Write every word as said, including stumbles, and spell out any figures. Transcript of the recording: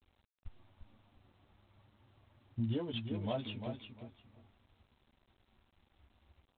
Девочки и мальчики.